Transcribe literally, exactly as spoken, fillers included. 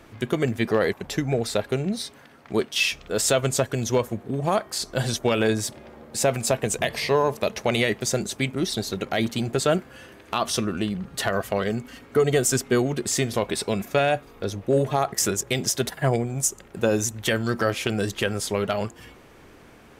become invigorated for two more seconds, which are seven seconds worth of wall hacks, as well as seven seconds extra of that twenty-eight percent speed boost instead of eighteen percent. Absolutely terrifying. Going against this build, it seems like it's unfair. There's wall hacks, there's insta-downs, there's gen regression, there's gen slowdown.